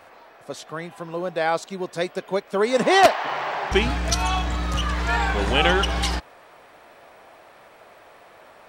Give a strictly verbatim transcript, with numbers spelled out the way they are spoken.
If a screen from Lewandowski will take the quick three and hit. The winner.